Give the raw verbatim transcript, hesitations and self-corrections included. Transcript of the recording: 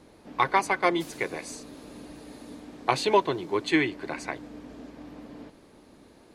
赤坂見附です。足元にご注意ください。